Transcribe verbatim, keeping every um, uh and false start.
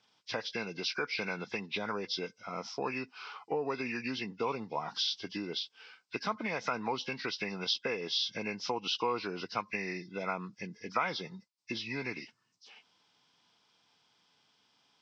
text in a description and the thing generates it uh, for you, or whether you're using building blocks to do this. The company I find most interesting in this space, and in full disclosure is a company that I'm in advising, is Unity.